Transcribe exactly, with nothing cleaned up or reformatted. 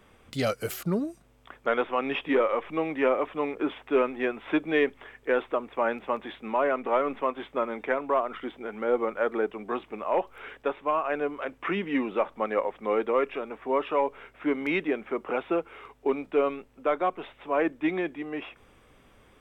Die Eröffnung? Nein, das war nicht die Eröffnung. Die Eröffnung ist äh, hier in Sydney erst am zweiundzwanzigsten Mai, am dreiundzwanzigsten dann in Canberra, anschließend in Melbourne, Adelaide und Brisbane auch. Das war eine, ein Preview, sagt man ja auf Neudeutsch, eine Vorschau für Medien, für Presse. Und ähm, da gab es zwei Dinge, die mich